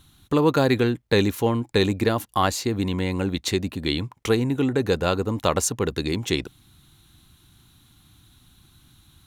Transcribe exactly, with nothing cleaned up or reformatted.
വിപ്ലവകാരികൾ telephone, telegraph ആശയവിനിമയങ്ങൾ വിച്ഛേദിക്കുകയും ട്രെയിനുകളുടെ ഗതാഗതം തടസ്സപ്പെടുത്തുകയും ചെയ്തു.